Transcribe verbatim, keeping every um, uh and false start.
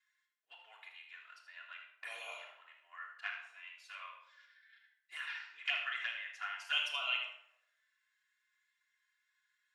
what more can you give us, man? Like, we can't handle anymore type of thing. So, yeah, we got pretty heavy at times. So that's why, like,